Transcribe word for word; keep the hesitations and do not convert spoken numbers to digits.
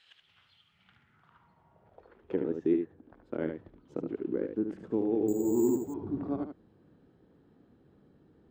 Can't really see. Sorry. Sounds really bright. That's cool.